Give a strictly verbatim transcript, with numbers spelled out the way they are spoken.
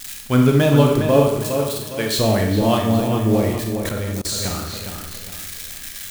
When the men looked above them, they saw a long line of white cutting the sky.